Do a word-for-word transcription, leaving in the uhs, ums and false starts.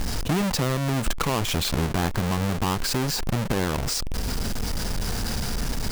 He in turn moved cautiously back among the boxes and barrels.